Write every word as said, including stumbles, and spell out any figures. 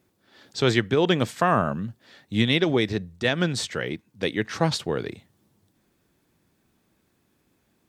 So as you're building a firm, you need a way to demonstrate that you're trustworthy.